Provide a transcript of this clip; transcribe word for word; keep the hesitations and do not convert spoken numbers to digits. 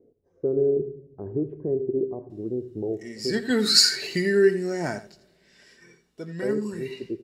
Suddenly, a huge quantity of green smoke. Ezekiel's hearing that. The memory.